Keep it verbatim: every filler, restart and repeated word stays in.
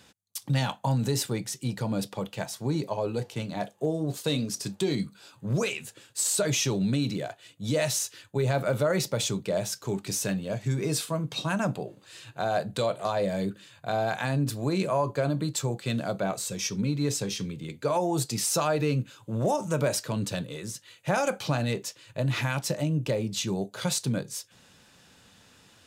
Now, on this week's e-commerce podcast, we are looking at all things to do with social media. Yes, we have a very special guest called Ksenia, who is from Planable dot io, uh, and we are going to be talking about social media, social media goals, deciding what the best content is, how to plan it, and how to engage your customers.